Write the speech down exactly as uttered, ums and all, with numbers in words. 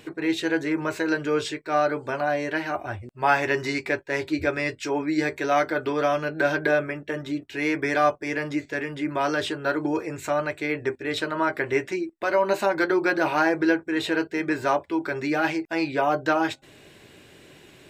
Pressure जे मसइलनि जो शिकार बणाए रहिया आहिनि। माहिरनि जी हिक तहक़ीक़ में चोवीह कलाक दौरान ॾह ॾह मिंटनि जी टे भेरा पेरनि जी तरियुनि जी मालिश न रुॻो इंसान खे डिप्रेशन मां कढे थी, पर उन सां गॾोगॾु हाई ब्लड प्रेशर ते बि ज़ाब्तो कंदी आहे ऐं याददाश्त